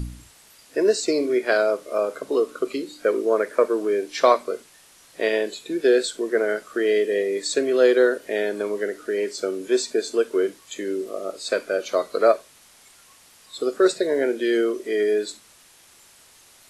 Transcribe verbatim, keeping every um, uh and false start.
In this scene we have a couple of cookies that we want to cover with chocolate. And to do this, we're going to create a simulator, and then we're going to create some viscous liquid to uh, set that chocolate up. So the first thing I'm going to do is